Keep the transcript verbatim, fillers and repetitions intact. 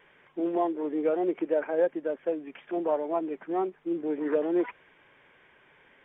عموما بازیگرانی که در هیئت دسته ازبکستان برآمد میکنند این بازیگرانی